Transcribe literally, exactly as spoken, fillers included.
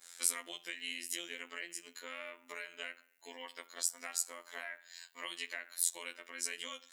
разработали и сделали ребрендинг бренда курортов Краснодарского края. Вроде как скоро это произойдет.